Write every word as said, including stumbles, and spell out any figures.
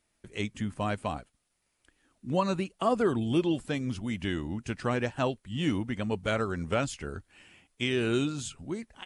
eight two five five. One of the other little things we do to try to help you become a better investor is we